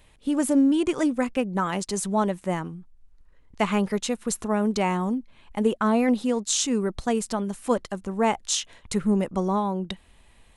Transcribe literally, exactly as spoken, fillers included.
He was immediately recognized as one of them. The handkerchief was thrown down, and the iron-heeled shoe replaced on the foot of the wretch to whom it belonged.